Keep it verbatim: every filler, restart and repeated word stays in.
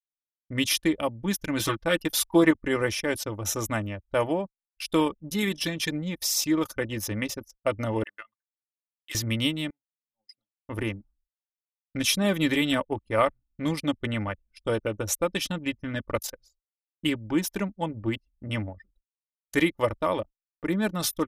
Мечты о быстром результате вскоре превращаются в осознание того, что девять женщин не в силах родить за месяц одного ребенка. Изменениям нужно время. Начиная внедрение о ке ар, нужно понимать, что это достаточно длительный процесс, и быстрым он быть не может. Три квартала — примерно столь